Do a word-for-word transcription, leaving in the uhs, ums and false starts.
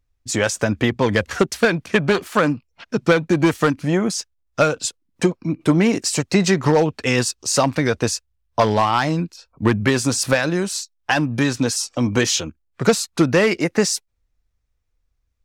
So yes, then people get twenty different, twenty different views. Uh, to, to me, strategic growth is something that is aligned with business values and business ambition. Because today it is